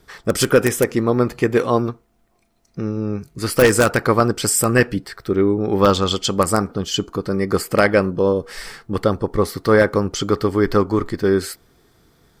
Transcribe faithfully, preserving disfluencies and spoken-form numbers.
Na przykład jest taki moment, kiedy on mm, zostaje zaatakowany przez sanepid, który uważa, że trzeba zamknąć szybko ten jego stragan, bo, bo tam po prostu to, jak on przygotowuje te ogórki, to jest